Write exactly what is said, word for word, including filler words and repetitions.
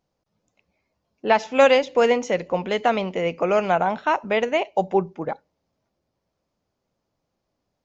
Las flores pueden ser completamente de color naranja, verde o púrpura.